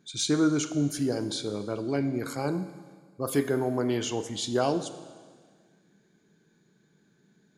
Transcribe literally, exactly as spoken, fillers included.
La seva desconfiança vers l'ètnia Han va fer que nomenés oficials